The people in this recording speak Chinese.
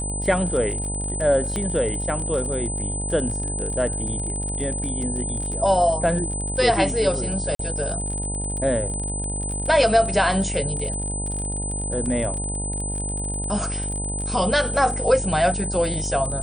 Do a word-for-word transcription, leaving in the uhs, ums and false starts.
香水呃薪水相对会比正职的再低一点，因为毕竟是义消。哦，但是所以还是有薪水就对了。哎、欸，那有没有比较安全一点？呃，没有。OK， 好，那那为什么要去做义消呢？